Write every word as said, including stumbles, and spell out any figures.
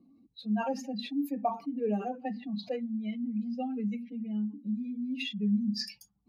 Son arrestation fait partie de la répression stalinienne visant les écrivains yiddish de Minsk.